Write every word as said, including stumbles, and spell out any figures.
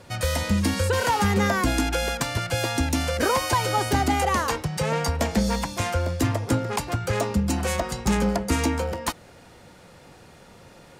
Surrabana, rumba y gozadera.